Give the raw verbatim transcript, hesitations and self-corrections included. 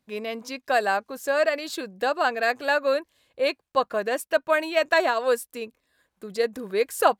दागिन्यांची कलाकुसर आनी शुद्ध भांगराक लागून एक पखदस्तपण येता ह्या वस्तींक. तुजे धुवेक सोब